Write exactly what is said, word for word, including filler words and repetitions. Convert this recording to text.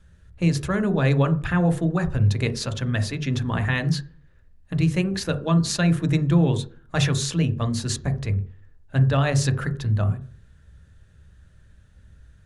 He has thrown away one powerful weapon to get such a message into my hands, and he thinks that once safe within doors I shall sleep unsuspecting, and die as Sir Crichton died.